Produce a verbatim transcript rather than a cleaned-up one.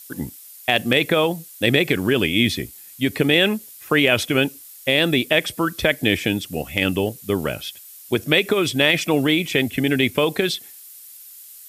At Maaco, they make it really easy. You come in, free estimate, and the expert technicians will handle the rest. With Maaco's national reach and community focus,